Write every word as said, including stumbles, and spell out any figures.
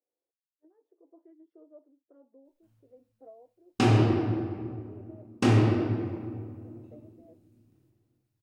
Plástico, porque existem os outros produtos que vêm próprios, que não tem